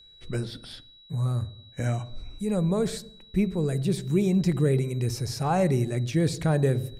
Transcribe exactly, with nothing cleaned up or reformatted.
business. Wow. Yeah. You know, most people like just reintegrating into society, like just kind of